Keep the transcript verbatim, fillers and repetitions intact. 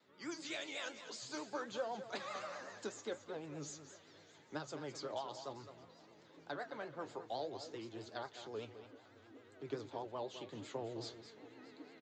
Use Yan Yan's super jump to skip things. That's what makes her awesome. I recommend her for all the stages, actually, because of how well she controls.